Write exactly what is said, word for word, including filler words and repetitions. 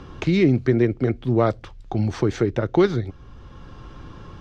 que, independentemente do ato como foi feita a coisa,